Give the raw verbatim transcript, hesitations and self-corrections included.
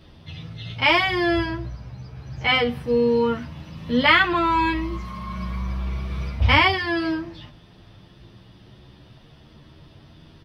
L. L for lemon. L.